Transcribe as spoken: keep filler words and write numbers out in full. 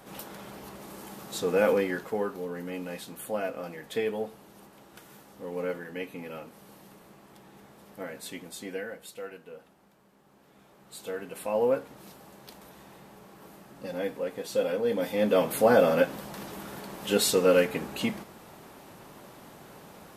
So that way your cord will remain nice and flat on your table or whatever you're making it on. Alright, so you can see there I've started to started to follow it, and I, like I said, I lay my hand down flat on it just so that I can keep